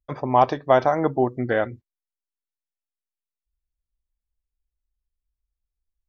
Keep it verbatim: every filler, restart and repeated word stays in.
Informatik weiter angeboten werden.